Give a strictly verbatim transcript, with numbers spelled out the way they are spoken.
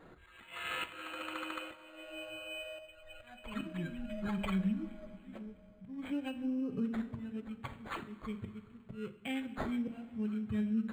Bonjour à vous, auditeurs et auditrices de R D A pour l'interview.